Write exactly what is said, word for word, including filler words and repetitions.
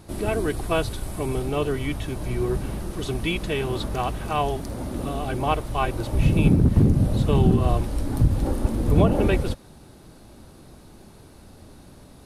Got a request from another YouTube viewer for some details about how uh, I modified this machine. So um, I wanted to make this